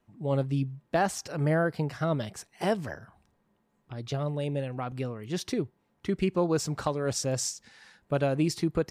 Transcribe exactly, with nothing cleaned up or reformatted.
one of the best American comics ever by John Layman and Rob Guillory. Just two. Two people with some color assists. But uh, these two put